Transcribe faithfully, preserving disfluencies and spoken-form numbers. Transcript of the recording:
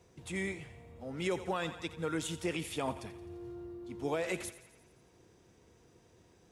Les Tu ont mis au point une technologie terrifiante qui pourrait exp...